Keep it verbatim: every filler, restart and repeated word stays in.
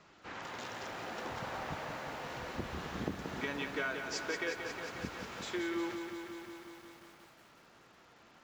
Again, you've got the spigot, two,